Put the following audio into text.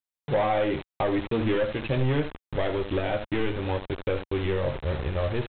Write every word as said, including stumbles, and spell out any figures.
why are we still here after ten years? Why was last year the most successful year of, uh, in our history?